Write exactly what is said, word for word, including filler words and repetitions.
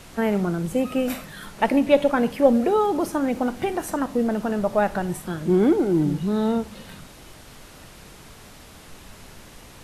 Naye ni mwanamuziki. Lakini pia toka nikiwa mdogo sana nilikuwa napenda sana kuimba, nilikuwa naimba kwa kanisani. Mm. Mhm.